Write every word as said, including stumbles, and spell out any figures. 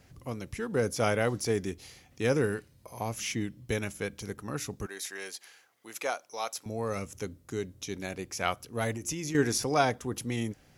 On the purebred side, I would say the, the other offshoot benefit to the commercial producer is we've got lots more of the good genetics out there, right? It's easier to select, which means